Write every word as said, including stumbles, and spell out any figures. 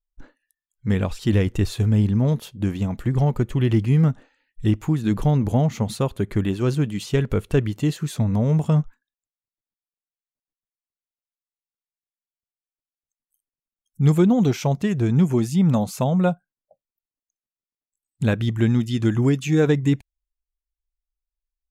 Mais lorsqu'il a été semé, il monte, devient plus grand que tous les légumes, et pousse de grandes branches en sorte que les oiseaux du ciel peuvent habiter sous son ombre. Nous venons de chanter de nouveaux hymnes ensemble. La Bible nous dit de louer Dieu avec des